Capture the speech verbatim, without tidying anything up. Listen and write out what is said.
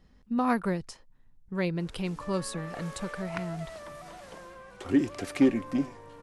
Margaret. Raymond came closer and took her hand. طريقة تفكيرك دي